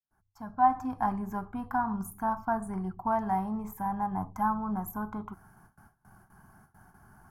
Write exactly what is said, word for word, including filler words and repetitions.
Chapati alizopika Mustafa zilikuwa laini sana na tamu na sote tu